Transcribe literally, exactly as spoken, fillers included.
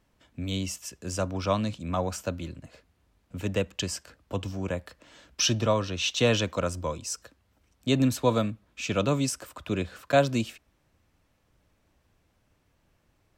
miejsc zaburzonych i mało stabilnych, wydepczysk, podwórek, przydroży, ścieżek oraz boisk. Jednym słowem, środowisk, w których w każdej chwili